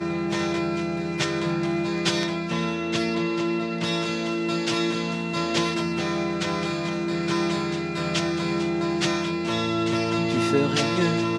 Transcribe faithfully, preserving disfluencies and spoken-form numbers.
Tu ferais mieux